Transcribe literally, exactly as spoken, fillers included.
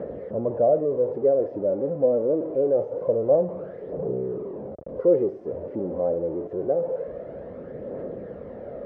Ama Guardians of the Galaxy bence Marvel'ın en az tanınan e, projesi film haline getirilen.